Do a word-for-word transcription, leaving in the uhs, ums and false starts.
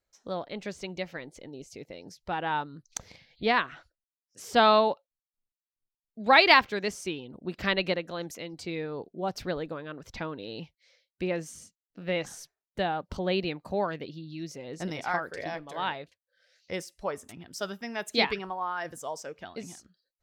a little interesting difference in these two things. But um, yeah. So right after this scene, we kind of get a glimpse into what's really going on with Tony, because this the palladium core that he uses and the arc to keep him alive is poisoning him. So the thing that's keeping yeah. him alive is also killing it's, him.